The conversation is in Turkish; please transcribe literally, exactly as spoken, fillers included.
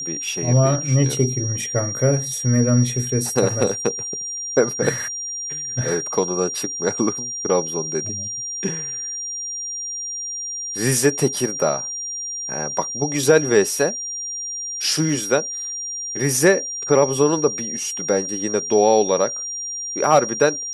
bir şehir diye Ama ne düşünüyorum. çekilmiş kanka? Sümela'nın şifresi standart. Evet. Evet, konudan çıkmayalım. Trabzon dedik. Rize Tekirdağ. He, bak bu güzel vs. Şu yüzden Rize Trabzon'un da bir üstü bence yine doğa olarak. Harbiden